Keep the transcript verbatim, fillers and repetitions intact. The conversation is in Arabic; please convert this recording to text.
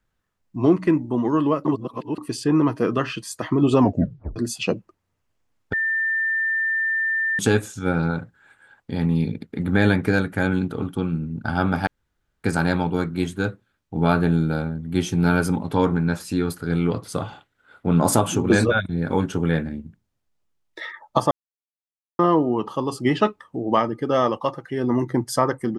ممكن بمرور الوقت وتدخلوك في السن ما تقدرش تستحمله زي ما كنت لسه شاب. شايف آه، يعني إجمالا كده الكلام اللي أنت قلته إن أهم حاجة أركز عليها موضوع الجيش ده، وبعد ال- الجيش إن أنا لازم أطور من نفسي وأستغل الوقت صح، وإن أصعب شغلانة بالظبط. هي أول شغلانة يعني. أصعب وتخلص جيشك، وبعد كده علاقاتك هي اللي ممكن تساعدك في